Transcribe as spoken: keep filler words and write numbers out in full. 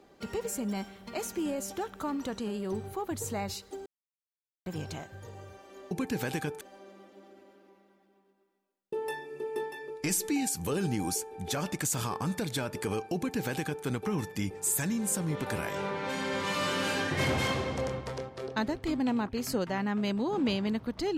පැවිසෙන්න S B S dot කොම් dot ඒයු forward slash ඔබට වැදගත් S B S World News ජාතික සහ අන්තර්ජාතිකව ඔබට වැදගත් වන ප්‍රවෘත්ති සැනින් සමීප කරයි. අදත් එහෙමනම් අපි සෝදානම් වෙමු මේ වෙනකොට